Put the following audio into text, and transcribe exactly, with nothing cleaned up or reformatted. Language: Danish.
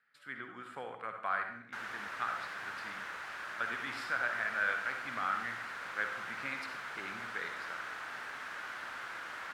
ville udfordre Biden i det demokratiske parti. Og det viste sig, at han havde rigtig mange republikanske penge bag sig.